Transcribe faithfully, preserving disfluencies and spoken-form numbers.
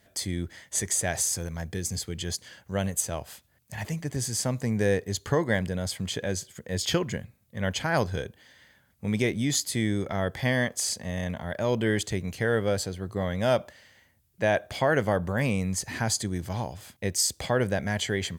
to success so that my business would just run itself. And I think that this is something that is programmed in us from ch- as as children in our childhood. When we get used to our parents and our elders taking care of us as we're growing up, that part of our brains has to evolve. It's part of that maturation